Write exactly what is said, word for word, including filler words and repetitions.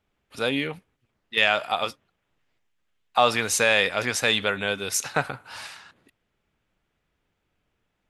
Was that you? Yeah, I was I was gonna say I was gonna say you better know this.